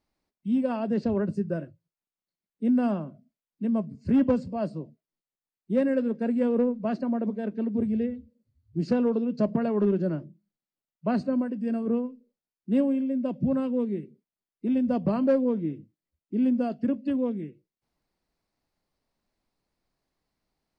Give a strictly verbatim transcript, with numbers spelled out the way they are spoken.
ಈಗ ಆದೇಶ ಹೊರಡಿಸಿದ್ದಾರೆ. ಇನ್ನು ನಿಮ್ಮ ಫ್ರೀ ಬಸ್ ಪಾಸು ಏನು ಹೇಳಿದ್ರು ಖರ್ಗೆ ಅವರು ಭಾಷಣ ಮಾಡಬೇಕಾದ್ರೆ ಕಲಬುರಗಿಲಿ ವಿಶಾಲ್ ಹೊಡೆದ್ರು, ಚಪ್ಪಾಳೆ ಹೊಡೆದ್ರು ಜನ. ಭಾಷಣ ಮಾಡಿದ್ದೇನವರು, ನೀವು ಇಲ್ಲಿಂದ ಪೂನಾಗೆ ಹೋಗಿ, ಇಲ್ಲಿಂದ ಬಾಂಬೆಗೆ ಹೋಗಿ, ಇಲ್ಲಿಂದ ತಿರುಪತಿಗೆ ಹೋಗಿ,